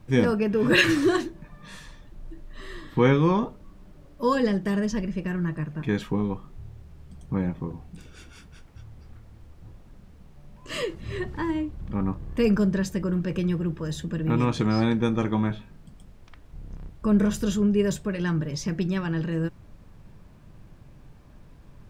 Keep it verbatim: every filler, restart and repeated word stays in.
Lo que tu corazón. Fuego. O el altar de sacrificar una carta. ¿Qué es fuego? Voy a fuego. Ay. ¿O no? Te encontraste con un pequeño grupo de supervivientes. No, no, se me van a intentar comer. Con rostros hundidos por el hambre, se apiñaban alrededor.